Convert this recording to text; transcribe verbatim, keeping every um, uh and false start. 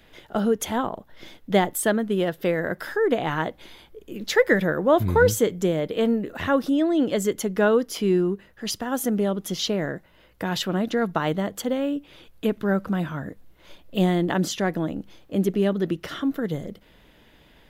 a hotel that some of the affair occurred at triggered her. Well, of mm-hmm. course it did. And how healing is it to go to her spouse and be able to share, gosh, when I drove by that today, it broke my heart and I'm struggling. And to be able to be comforted